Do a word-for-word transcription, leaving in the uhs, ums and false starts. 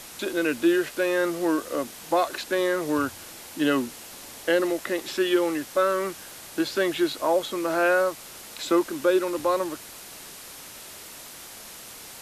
Sitting in a deer stand, where a box stand where, you know, animal can't see you on your phone. This thing's just awesome to have. Soaking bait on the bottom of a